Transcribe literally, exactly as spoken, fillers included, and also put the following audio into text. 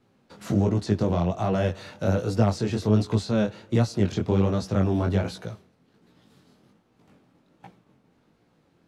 v úvodu citoval, ale zdá se, že Slovensko se jasně připojilo na stranu Maďarska.